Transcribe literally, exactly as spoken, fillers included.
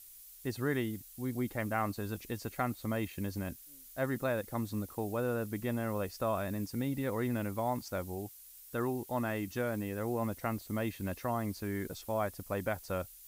it's really, we, we came down to, it's a, it's a transformation, isn't it? Mm. Every player that comes on the call, whether they're a beginner or they start at an intermediate or even an advanced level, they're all on a journey, they're all on a transformation. They're trying to aspire to play better